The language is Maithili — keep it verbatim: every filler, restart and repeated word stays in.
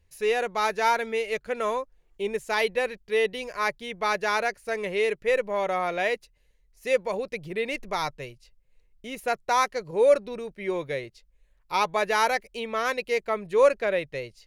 शेयर बाजार मे एखनहुँ इनसाइडर ट्रेडिंग आकि बाजारक सङ्ग हेरफेर भऽ रहल अछि से बहुत घृणित बात अछि। ई सत्ताक घोर दुरुपयोग अछि आ बजारक इमानकेँ कमजोर करैत अछि।